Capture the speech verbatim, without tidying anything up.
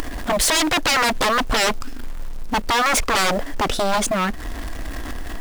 Observe that they left in the park the famous glove that he has not.